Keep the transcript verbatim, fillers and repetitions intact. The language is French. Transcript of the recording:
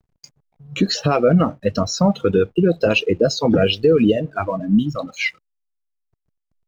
Cuxhaven est un centre de pilotage et d'assemblage d'éoliennes avant la mise en offshore.